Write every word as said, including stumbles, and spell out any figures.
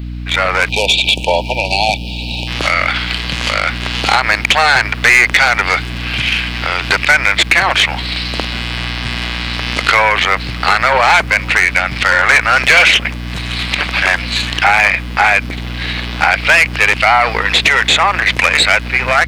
out of that Justice Department, and I, uh, uh, I'm inclined to be a kind of a, a defendant's counsel, because uh, I know I've been treated unfairly and unjustly, and I, I, I think that if I were in Stuart Saunders' place, I'd feel like